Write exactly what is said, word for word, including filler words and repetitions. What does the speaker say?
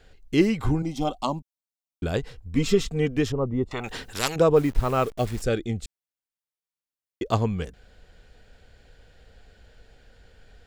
এই ঘূর্ণিঝড় আম্পান মোকাবিলায় বিশেষ নির্দেশনা দিয়েছেন রাঙ্গাবালী থানার অফিসার ইনচার্জ আহমেদ।